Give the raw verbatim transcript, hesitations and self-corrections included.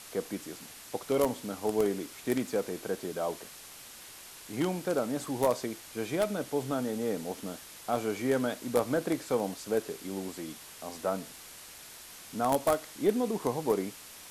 skepticizmu, o ktorom sme hovorili v štyridsiatej tretej dávke. Hume teda nesúhlasí, že žiadne poznanie nie je možné a že žijeme iba v Matrixovom svete ilúzií a zdaní. Naopak, jednoducho hovorí,